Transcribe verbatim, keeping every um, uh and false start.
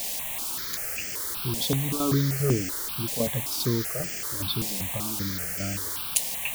Olusozi lwa Rwenzori lukwata Kisooka ku nsozi empanvu mu Uganda.